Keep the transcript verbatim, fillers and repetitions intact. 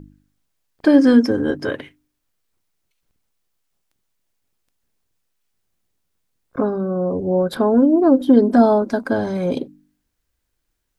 对对对对对，呃，我从幼稚园到大概